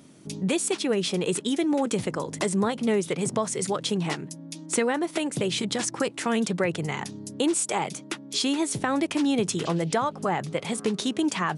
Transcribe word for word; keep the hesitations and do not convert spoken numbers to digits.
This situation is even more difficult as Mike knows that his boss is watching him, so Emma thinks they should just quit trying to break in there. Instead, she has found a community on the dark web that has been keeping tabs